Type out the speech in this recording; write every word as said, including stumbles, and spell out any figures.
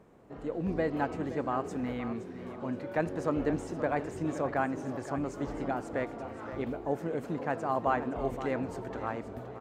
Die Umwelt natürlicher wahrzunehmen und ganz besonders im Bereich des Sinnesorgans ist ein besonders wichtiger Aspekt, eben Öffentlichkeitsarbeit und Aufklärung zu betreiben.